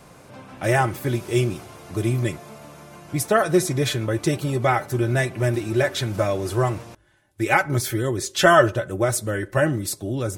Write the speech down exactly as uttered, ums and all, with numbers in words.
I am Philip Amy. Good evening. We start this edition by taking you back to the night when the election bell was rung. The atmosphere was charged at the Westbury Primary School as